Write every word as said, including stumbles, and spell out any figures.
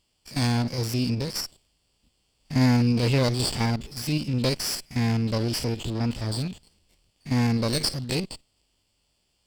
and a z index, and here I'll just add z index and I will set it to one thousand, and let's update.